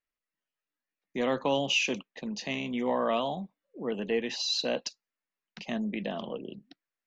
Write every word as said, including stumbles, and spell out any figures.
The article should contain U R L where the dataset can be downloaded.